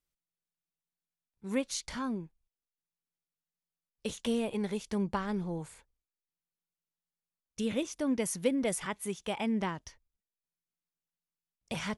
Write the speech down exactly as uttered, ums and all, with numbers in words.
Rich tongue. Ich gehe in Richtung Bahnhof. Die Richtung des Windes hat sich geändert. Er hat